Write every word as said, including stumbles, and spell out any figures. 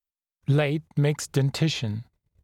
Late makes dentition.